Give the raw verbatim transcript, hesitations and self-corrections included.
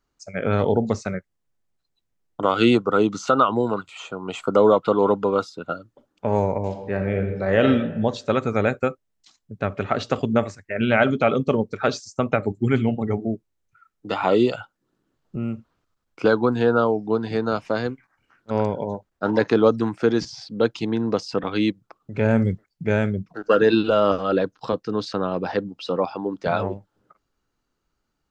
سنة آه، اوروبا السنه دي. رهيب رهيب السنة عموما، مش مش في دوري أبطال أوروبا بس، فاهم. اه اه يعني العيال ماتش ثلاثة ثلاثة، انت ما بتلحقش تاخد نفسك، يعني العيال بتاع الانتر ما بتلحقش تستمتع بالجول اللي هم جابوه. دي حقيقة. امم تلاقي جون هنا وجون هنا، فاهم. اه اه عندك الواد دومفيرس باك يمين بس رهيب. جامد جامد. باريلا لعيب خط نص، أنا بحبه بصراحة، ممتع أوي. اه